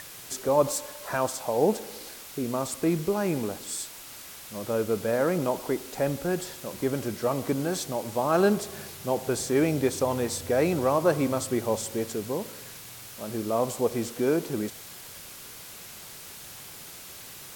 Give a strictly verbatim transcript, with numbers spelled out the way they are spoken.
God's household, he must be blameless, not overbearing, not quick-tempered, not given to drunkenness, not violent, not pursuing dishonest gain. Rather, he must be hospitable, one who loves what is good, who is